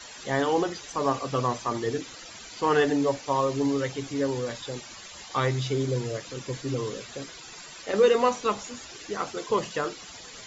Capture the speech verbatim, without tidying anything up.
Yani ona bir adansam dedim. Sonra dedim yok pahalı, bunun raketiyle mi uğraşacağım? Ayrı şeyiyle mi uğraşacağım? Topuyla mı uğraşacağım? Yani böyle masrafsız aslında koşacaksın.